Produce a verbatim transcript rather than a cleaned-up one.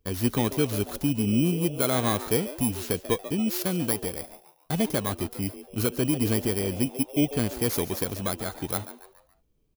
J'ai compté vous coûter des milliers de dollars en frais, puis vous ne faites pas une scène d'intérêt. Avec la banque T Q, vous obtenez des intérêts élevés et aucun frais sur vos services bancaires courants.